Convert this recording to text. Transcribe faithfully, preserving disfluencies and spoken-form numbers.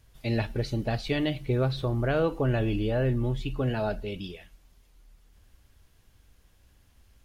En las presentaciones quedó asombrado con la habilidad del músico en la batería.